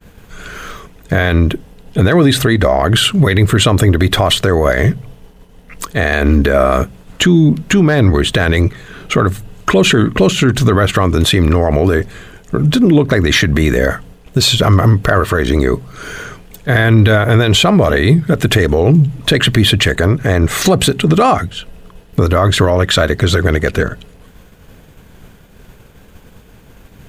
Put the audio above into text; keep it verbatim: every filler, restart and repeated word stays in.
And and there were these three dogs waiting for something to be tossed their way. And uh, two two men were standing sort of closer closer to the restaurant than seemed normal. They didn't look like they should be there. This is I'm, I'm paraphrasing you. And uh, and then somebody at the table takes a piece of chicken and flips it to the dogs. The dogs are all excited because they're going to get their